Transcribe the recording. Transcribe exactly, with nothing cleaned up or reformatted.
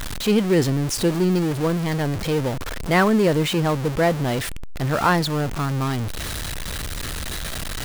She had risen and stood leaning with one hand on the table. Now in the other she held the bread knife, and her eyes were upon mine.